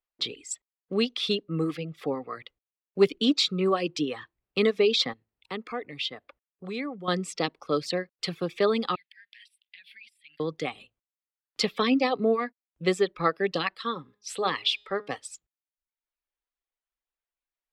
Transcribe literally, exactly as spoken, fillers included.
We keep moving forward. With each new idea, innovation, and partnership, we're one step closer to fulfilling our purpose every single day. To find out more, visit parker dot com slash purpose.